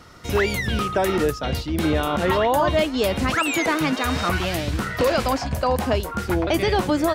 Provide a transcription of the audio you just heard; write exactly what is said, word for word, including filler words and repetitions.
这一只意大利的沙西米啊，哎呦，我的野餐，他们就在汉江旁边而已，所有东西都可以做。哎，这个不错。